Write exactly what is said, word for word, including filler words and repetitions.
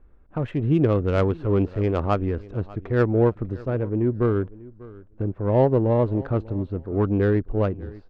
How should he know that I was so insane a hobbyist as to care more for the sight of a new bird than for all the laws and customs of ordinary politeness?